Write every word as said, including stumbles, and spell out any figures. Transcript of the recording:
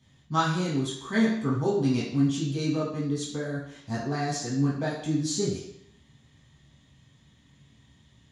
My hand was cramped from holding it when she gave up in despair at last and went back to the city.